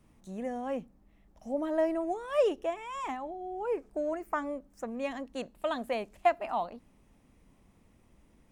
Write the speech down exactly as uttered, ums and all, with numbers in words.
กี้เลยโทรมาเลยนะเว้ยแกโอ้ยกูนี่ฟังสำเนียงอังกฤษฝรั่งเศสแทบไม่ออก